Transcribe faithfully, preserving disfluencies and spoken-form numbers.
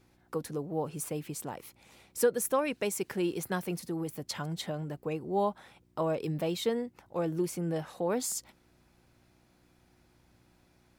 go to the war, he saved his life. So the story basically is nothing to do with the Changcheng, the Great War, or invasion, or losing the horse.